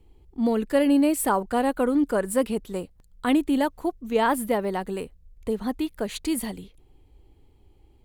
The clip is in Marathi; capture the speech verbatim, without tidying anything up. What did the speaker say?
मोलकरणीने सावकाराकडून कर्ज घेतले आणि तिला खूप व्याज द्यावे लागले तेव्हा ती कष्टी झाली.